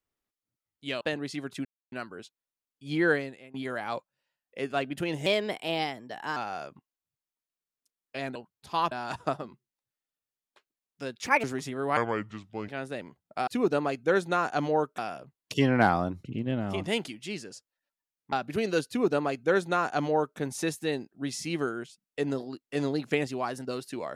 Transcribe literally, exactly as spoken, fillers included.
you know, and receiver two numbers year in and year out. It's like between him, him and uh, and top uh, um, the Chargers receiver. Why am I just blanking on his name? Uh, two of them, like there's not a more uh, Keenan Allen. Keenan Allen. Keenan, thank you, Jesus. Uh, between those two of them, like there's not a more consistent receivers in the in the league fantasy wise than those two are.